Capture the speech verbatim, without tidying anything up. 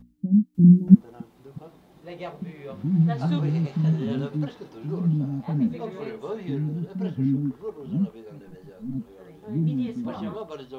La garbure. La soupe. Il y en a presque toujours, ça. Quand il faut le boire, il y a presque toujours, vous en avez dans les maisons. Midi et soir.